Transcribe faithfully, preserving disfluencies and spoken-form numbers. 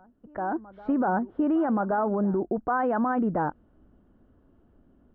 ಶಿವ ಹಿರಿಯ ಮಗ ಒಂದು ಉಪಾಯ ಮಾಡಿದ.